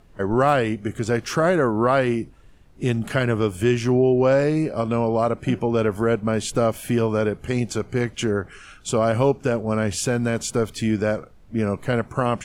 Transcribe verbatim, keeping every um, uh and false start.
I write because I try to write in kind of a visual way. I know a lot of people that have read my stuff feel that it paints a picture. So I hope that when I send that stuff to you, that, you know, kind of prompts